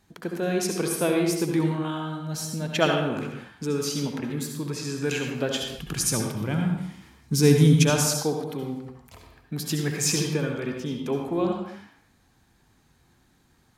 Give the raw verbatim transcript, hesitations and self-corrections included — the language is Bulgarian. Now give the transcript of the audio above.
Като и се представи стабилно на, на начален удар, за да си има предимство да си задържа водачеството през цялото време. За един час, колкото му стигнаха силите на Беретини толкова,